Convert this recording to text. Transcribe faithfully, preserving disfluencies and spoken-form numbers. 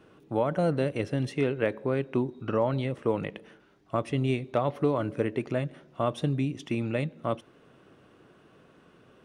What are the essentials required to draw a flow net? Option A, top flow and ferritic line. Option B, streamline. Option